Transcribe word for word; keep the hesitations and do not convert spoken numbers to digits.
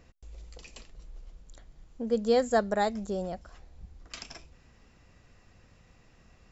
где забрать денег